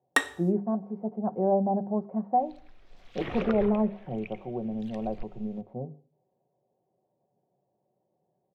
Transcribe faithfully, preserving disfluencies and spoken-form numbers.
Do you fancy setting up your own menopause cafe? It could be a lifesaver for women in your local community.